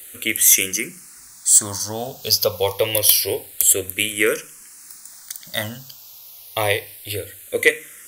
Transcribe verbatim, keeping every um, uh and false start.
keeps changing. So row is the bottommost row, so B here and I here. Okay,